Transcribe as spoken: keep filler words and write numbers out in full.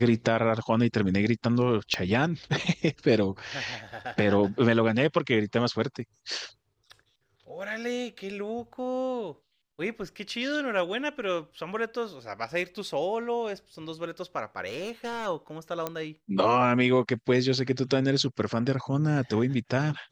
gritar Arjona y terminé gritando Chayanne, pero, pero me lo gané porque grité más fuerte. ¡Órale! ¡Qué loco! Oye, pues qué chido, enhorabuena, pero son boletos, o sea, ¿vas a ir tú solo? ¿Es, ¿Son dos boletos para pareja? ¿O cómo está la onda ahí? No, amigo, que pues yo sé que tú también eres súper fan de Arjona, te voy a invitar.